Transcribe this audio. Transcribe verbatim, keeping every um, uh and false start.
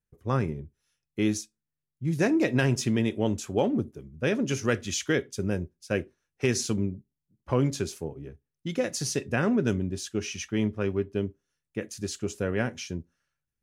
playing is you then get ninety minute one-to-one with them. They haven't just read your script and then say, here's some pointers for you. You get to sit down with them and discuss your screenplay with them, get to discuss their reaction.